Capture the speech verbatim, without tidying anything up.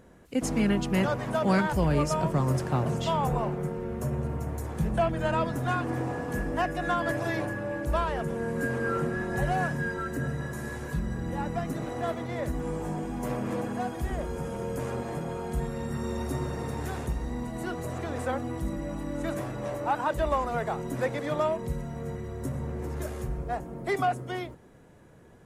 its management, or employees of Rollins College. They told me that I was not economically viable. Hey, look. Yeah, I banked it for seven years. Seven years. Excuse, excuse me, sir. Excuse me. How, how'd your loan work out? Did they give you a loan? He must be